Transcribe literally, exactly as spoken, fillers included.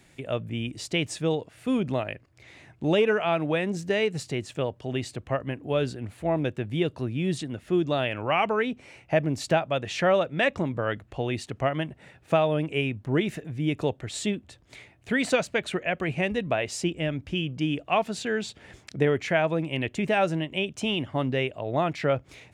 of the Statesville Food Line. Later on Wednesday, the Statesville Police Department was informed that the vehicle used in the Food Lion robbery had been stopped by the Charlotte-Mecklenburg Police Department following a brief vehicle pursuit. Three suspects were apprehended by C M P D officers. They were traveling in a two thousand eighteen Hyundai Elantra.